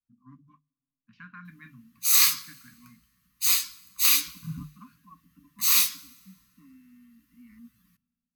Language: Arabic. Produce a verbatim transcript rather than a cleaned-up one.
في اوروبا عشان اتعلم منهم. دي الفكره يعني. انا كنت بصراحه كنت بفكر في تخصيص آه، يعني